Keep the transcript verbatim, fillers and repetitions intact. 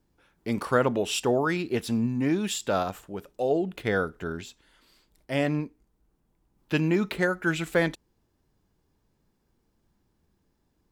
incredible story. It's new stuff with old characters, and the new characters are fantastic.